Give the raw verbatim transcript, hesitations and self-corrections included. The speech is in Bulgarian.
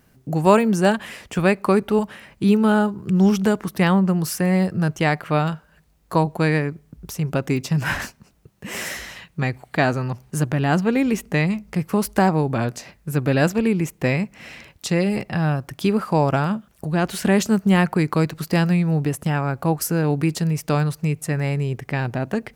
Говорим за човек, който има нужда постоянно да му се натяква колко е симпатичен. Меко казано. Забелязвали ли сте какво става обаче? Забелязвали ли сте, че а, такива хора, когато срещнат някой, който постоянно им обяснява колко са обичани, стойностни, ценени и така нататък,